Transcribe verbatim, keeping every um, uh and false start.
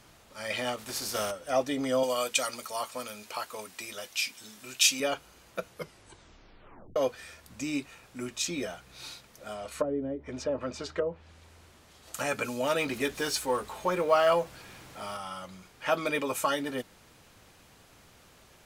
I have, this is uh, Al Di Meola, John McLaughlin, and Paco de Lucia. Oh, de Lucia. Uh, Friday night in San Francisco. I have been wanting to get this for quite a while. Um, haven't been able to find it in